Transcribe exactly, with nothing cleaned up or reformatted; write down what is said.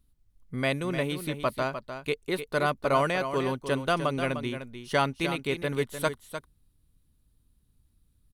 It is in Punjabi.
ਮੈਨੂੰ ਨਹੀਂ ਸੀ ਪਤਾ ਕਿ ਇਸ ਤਰ੍ਹਾਂ ਪਰਾਹੁਣਿਆਂ ਕੋਲੋਂ ਚੰਦਾ ਮੰਗਣ ਦੀ ਸ਼ਾਂਤੀ ਨਿਕੇਤਨ ਵਿਚ ਸਖਤ